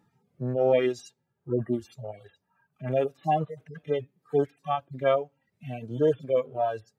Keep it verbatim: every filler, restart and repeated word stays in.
noise, reduce noise. I know that sounds like a great spot to go, and years ago it was,